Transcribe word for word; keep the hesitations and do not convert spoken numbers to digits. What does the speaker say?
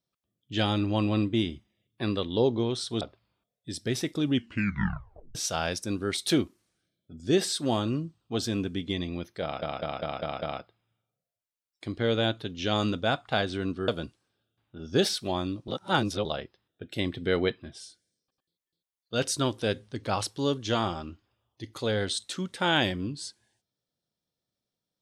John one one b, and the Logos was God, is basically repeated, emphasized in verse two. This one was in the beginning with God. God, God, God, God. Compare that to John the Baptizer in verse seven. This one was a light, but came to bear witness. Let's note that the Gospel of John declares two times